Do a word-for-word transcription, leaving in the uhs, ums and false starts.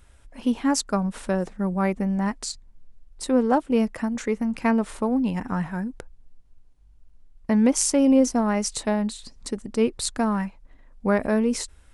He has gone further away than that, to a lovelier country than California, I hope. And Miss Celia's eyes turned to the deep sky, where early